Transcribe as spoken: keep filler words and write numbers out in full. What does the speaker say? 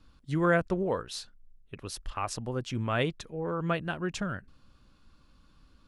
You were at the wars. It was possible that you might or might not return.